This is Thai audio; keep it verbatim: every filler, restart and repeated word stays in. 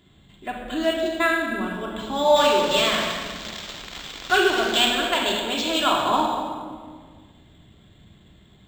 แล้วเพื่อนที่นั่งหัวทนโทษอยู่เนี่ยก็อยู่กับแกตั้งแต่เด็กไม่ใช่หรอ